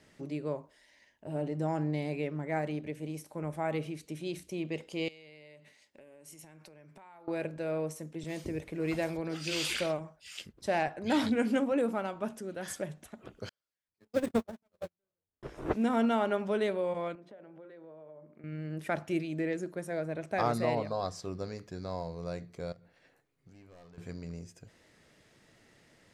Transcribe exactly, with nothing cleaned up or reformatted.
Dico, eh, le donne che magari preferiscono fare cinquanta cinquanta perché eh, si sentono empowered o semplicemente perché lo ritengono giusto. Cioè, no, non, non volevo fare una battuta, aspetta. Volevo fare una battuta. No, no, non volevo, cioè, non volevo mm, farti ridere su questa cosa, in realtà ero Ah no, seria. no, assolutamente no, like, eh, viva le femministe.